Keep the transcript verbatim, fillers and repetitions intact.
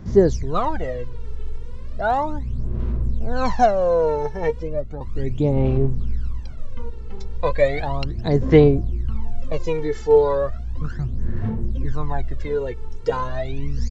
Just loaded? No? Oh, I think I broke the game. Okay, um, I think, I think before, before my computer, like, dies,